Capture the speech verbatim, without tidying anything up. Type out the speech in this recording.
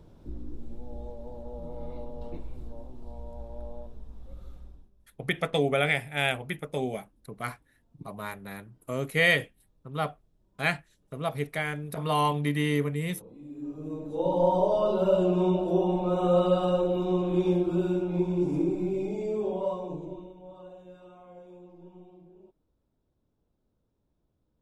ผมปิดประตูไปแล้วไงอ่าผมปิดประตูอ่ะถูกปะประมาณนั้นโอเคสำหรับนะสำหรับเหตุการณ์จำลองดีๆวันนี้ قال لقمان لابنه وهو يعظه